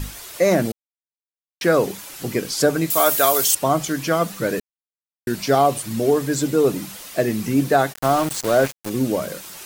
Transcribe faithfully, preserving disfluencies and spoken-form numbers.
And the show will get a seventy-five dollars sponsored job credit. Your job's more visibility at Indeed.com slash Blue Wire.